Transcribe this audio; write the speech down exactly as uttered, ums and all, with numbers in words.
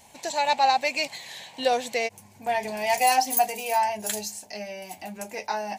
Esto es ahora para la peque, los de... Bueno, que me voy a quedar sin batería, entonces eh, el bloque, a,